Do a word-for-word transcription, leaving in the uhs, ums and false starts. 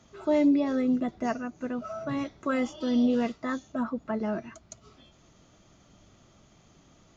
Fue enviado a Inglaterra, pero fue puesto en libertad bajo palabra.